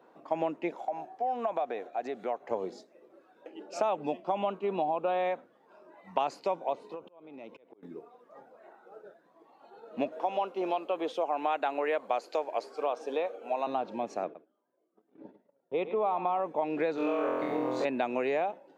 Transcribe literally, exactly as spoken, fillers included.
মুখ্যমন্ত্ৰী সম্পূৰ্ণভাৱে আজি ব্যৰ্থ হৈছে চাওক মুখ্যমন্ত্ৰী মহোদয়ে বাস্তৱ অস্ত্ৰটো আমি নাইকিয়া কৰিলোঁ মুখ্যমন্ত্ৰী হিমন্ত বিশ্ব শৰ্মা ডাঙৰীয়া বাস্তৱ অস্ত্ৰ আছিলে মৌলানা আজমল সাহেব সেইটো আমাৰ কংগ্ৰেছৰ ডাঙৰীয়া